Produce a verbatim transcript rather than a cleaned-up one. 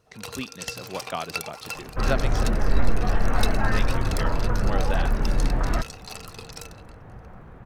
completeness of what God is about to do. Does that make sense? Thank you, Karen. More of that.